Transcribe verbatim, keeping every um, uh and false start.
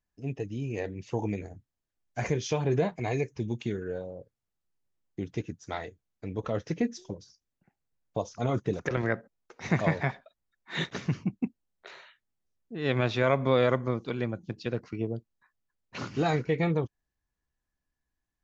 انت دي مفروغ منها. اخر الشهر ده انا عايزك تبوك يور يور تيكتس معايا. نبوك اور تيكتس خلاص. خلاص انا قلت لك. اتكلم بجد. اه إيه ماشي، يا رب يا رب بتقول لي ما تمدش ايدك في جيبك. لا انا كده كده انت